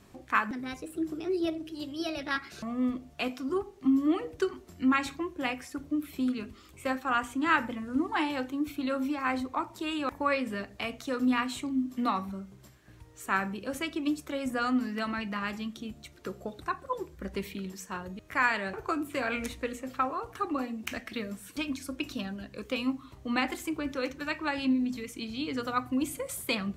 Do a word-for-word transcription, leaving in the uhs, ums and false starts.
Na verdade, assim, com menos dinheiro do que devia levar. Então, é tudo muito mais complexo com filho. Você vai falar assim, ah, Brenda, não é, eu tenho filho, eu viajo. Ok, a coisa é que eu me acho nova, sabe? Eu sei que vinte e três anos é uma idade em que, tipo, teu corpo tá pronto pra ter filho, sabe? Cara, quando você olha no espelho, você fala, olha o tamanho da criança. Gente, eu sou pequena. Eu tenho um metro e cinquenta e oito, apesar que o Wagner me mediu esses dias, eu tava com um e sessenta.